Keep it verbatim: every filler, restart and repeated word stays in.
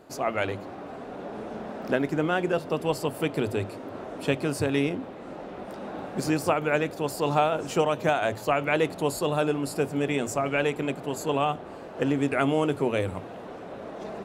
صعب عليك، لأنك إذا ما قدرت توصل فكرتك بشكل سليم يصير صعب عليك توصلها لشركائك، صعب عليك توصلها للمستثمرين، صعب عليك أنك توصلها اللي بيدعمونك وغيرهم.